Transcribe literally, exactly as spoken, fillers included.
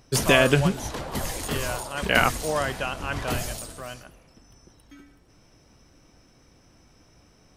Is dead. Once, yeah, I'm, yeah. Or I die, I'm dying at the front.